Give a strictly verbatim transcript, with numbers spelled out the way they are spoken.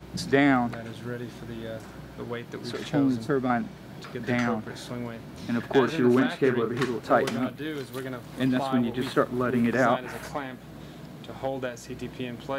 It's down. That is ready for the uh, the weight that we've so chosen. The turbine to get the down. Swing weight. And of course, your winch cable over here will tighten up. And that's when you just start letting it out. To hold that C T P in place.